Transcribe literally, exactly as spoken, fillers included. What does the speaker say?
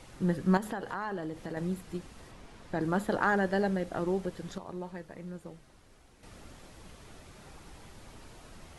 مثل اعلى للتلاميذ دي. فالمثل الاعلى ده لما يبقى روبوت ان شاء الله هيبقى ايه النظام؟